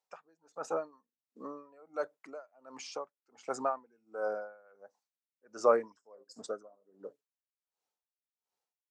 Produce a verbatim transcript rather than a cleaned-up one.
تفتح business مثلًا إمم، يقول لك لأ أنا مش شرط مش لازم أعمل ال الdesign كويس، مش لازم أعمل ال